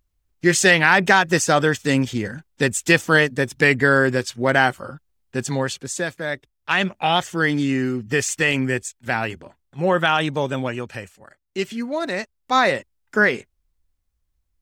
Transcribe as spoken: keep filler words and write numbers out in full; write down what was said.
You're saying, I've got this other thing here that's different, that's bigger, that's whatever, that's more specific. I'm offering you this thing that's valuable, more valuable than what you'll pay for it. If you want it, buy it. Great.